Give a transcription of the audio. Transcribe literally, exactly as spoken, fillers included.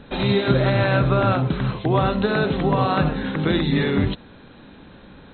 You ever wondered what for you